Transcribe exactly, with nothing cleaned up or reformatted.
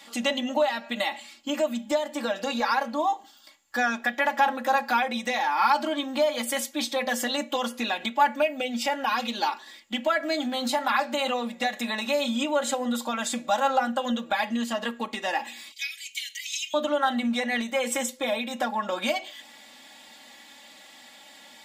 ಇದೆ, ನಿಮಗೂ ಹ್ಯಾಪಿನೇ. ಈಗ ವಿದ್ಯಾರ್ಥಿಗಳದ್ದು ಯಾರ್ದು ಕಟ್ಟಡ ಕಾರ್ಮಿಕರ ಕಾರ್ಡ್ ಇದೆ, ಆದ್ರೂ ನಿಮ್ಗೆ ಎಸ್ ಎಸ್ ಪಿ ಸ್ಟೇಟಸ್ ಅಲ್ಲಿ ತೋರಿಸ್ತಿಲ್ಲ, ಡಿಪಾರ್ಟ್ಮೆಂಟ್ ಮೆನ್ಷನ್ ಆಗಿಲ್ಲ. ಡಿಪಾರ್ಟ್ಮೆಂಟ್ ಮೆನ್ಷನ್ ಆಗದೆ ಇರೋ ವಿದ್ಯಾರ್ಥಿಗಳಿಗೆ ಈ ವರ್ಷ ಒಂದು ಸ್ಕಾಲರ್ಶಿಪ್ ಬರಲ್ಲ ಅಂತ ಒಂದು ಬ್ಯಾಡ್ ನ್ಯೂಸ್ ಆದ್ರೆ ಕೊಟ್ಟಿದ್ದಾರೆ. ಯಾವ ರೀತಿ ಅಂದ್ರೆ, ಈ ಮೊದಲು ನಾನು ನಿಮ್ಗೆ ಏನ್ ಹೇಳಿದೆ, S S P I D ತಗೊಂಡೋಗಿ